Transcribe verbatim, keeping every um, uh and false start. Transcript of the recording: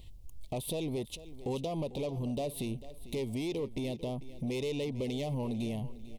ਅਸਲ ਵਿੱਚ ਉਹਦਾ ਮਤਲਬ ਹੁੰਦਾ ਸੀ ਕਿ ਵੀਹ ਰੋਟੀਆਂ ਤਾਂ ਮੇਰੇ ਲਈ ਬਣੀਆਂ ਹੋਣਗੀਆਂ।